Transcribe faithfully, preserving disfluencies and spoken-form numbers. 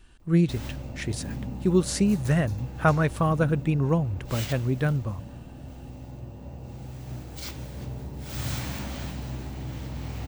"Read it," she said. "You will see then how my father had been wronged by Henry Dunbar."